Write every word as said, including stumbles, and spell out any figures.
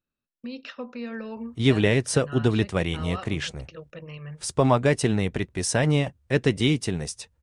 является удовлетворение Кришны. Вспомогательные предписания – это деятельность,